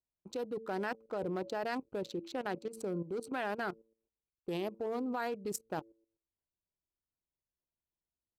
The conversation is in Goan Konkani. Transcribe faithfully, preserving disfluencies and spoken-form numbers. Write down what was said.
आमच्या दुकानांत कर्मचाऱ्यांक प्रशिक्षणाची संदूच मेळना तें पळोवन वायट दिसता.